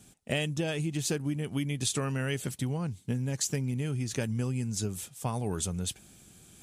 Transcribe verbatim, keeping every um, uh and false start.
And uh, he just said, we need, we need to storm Area fifty-one. And the next thing you knew, he's got millions of followers on this